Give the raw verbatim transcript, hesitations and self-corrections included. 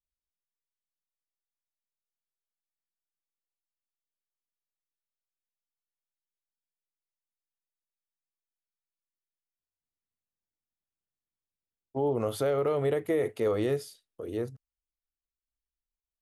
Uh, no sé, bro, mira que, que hoy es, hoy es